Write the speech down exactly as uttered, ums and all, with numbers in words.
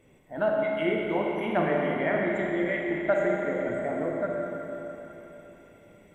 है ना। ये एक दो तीन हमें दिए गए हैं, नीचे दिए गए कितना सही प्रयोग करते हैं हम लोग तक